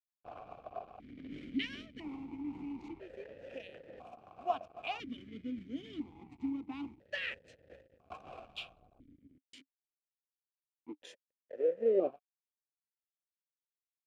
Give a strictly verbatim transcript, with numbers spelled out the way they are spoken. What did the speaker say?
Whatever were the railroads do about that?